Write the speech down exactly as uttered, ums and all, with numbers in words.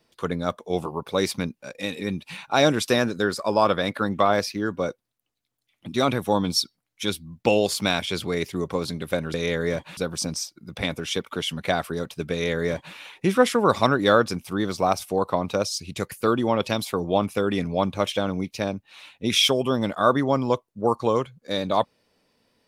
putting up over replacement. And, and I understand that there's a lot of anchoring bias here, but D'Onta Foreman's just bowl smashed his way through opposing defenders' Bay Area ever since the Panthers shipped Christian McCaffrey out to the Bay Area. He's rushed over one hundred yards in three of his last four contests. He took thirty-one attempts for one thirty and one touchdown in week ten. He's shouldering an R B one look workload and op-